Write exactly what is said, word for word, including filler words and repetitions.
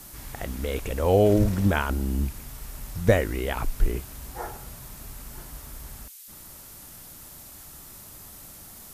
and make an old man very happy.